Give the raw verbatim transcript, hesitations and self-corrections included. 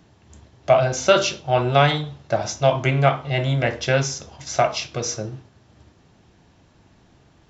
but a search online does not bring up any matches of such person.